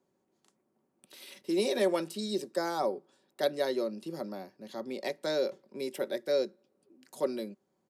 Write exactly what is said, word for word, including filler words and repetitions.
ทีนี้ในวันที่ยี่สิบเก้ากันยายนที่ผ่านมานะครับมีแอคเตอร์มี threat actor คนหนึ่ง